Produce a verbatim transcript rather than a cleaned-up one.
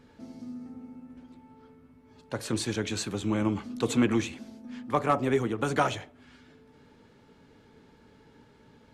Tak jsem si řekl, že si vezmu jenom to, co mi dluží. Dvakrát mě vyhodil, bez gáže.